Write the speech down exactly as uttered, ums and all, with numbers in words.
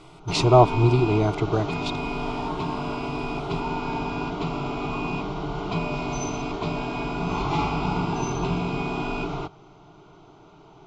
We set off immediately after breakfast.